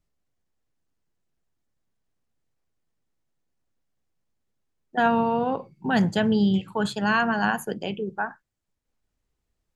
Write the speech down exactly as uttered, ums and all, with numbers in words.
แล้วเหมือนจะมีโคเชล่ามาล่าสุดได้ดูปะ